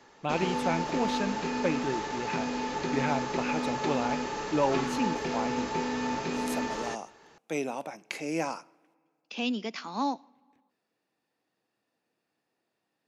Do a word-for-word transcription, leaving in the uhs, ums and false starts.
玛丽转过身背对约翰，约翰把她转过来搂进怀里。怎么了？被老板 K 啊 ？K 你个头！